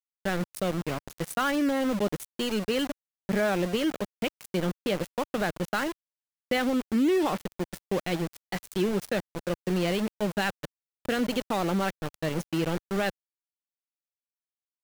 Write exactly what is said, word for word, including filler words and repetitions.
den som grafisk designer med både stillbild, rörlig och text inom tv-sport och webbdesign. Det hon nu har sitt fokus på är just S E O, sökmotoroptimering och webb för den digitala marknadsföringsbyrån Red.